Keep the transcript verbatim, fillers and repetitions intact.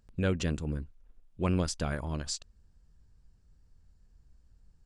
No, gentlemen. One must die honest.